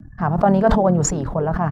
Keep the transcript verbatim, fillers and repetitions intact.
ค่ะเพราะตอนนี้ก็โทรกันอยู่สี่คนแล้วค่ะ